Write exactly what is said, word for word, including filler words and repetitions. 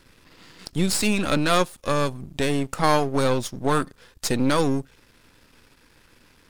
You've seen enough of Dave Caldwell's work to know